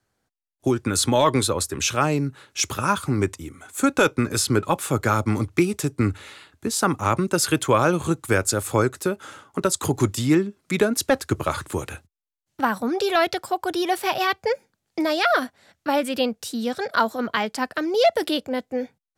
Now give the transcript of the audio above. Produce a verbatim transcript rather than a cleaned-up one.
holten es morgens aus dem Schrein, sprachen mit ihm, fütterten es mit Opfergaben und beteten, bis am Abend das Ritual rückwärts erfolgte und das Krokodil wieder ins Bett gebracht wurde. Warum die Leute Krokodile verehrten? Naja, weil sie den Tieren auch im Alltag am Nil begegneten.